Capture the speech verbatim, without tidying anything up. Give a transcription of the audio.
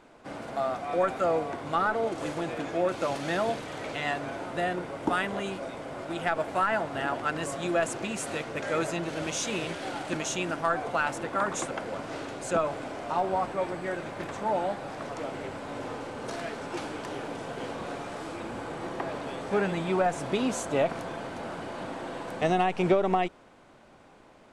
Uh, ortho model, we went through ortho mill, and then finally we have a file now on this U S B stick that goes into the machine to machine the hard plastic arch support. So I'll walk over here to the control, put in the U S B stick, and then I can go to my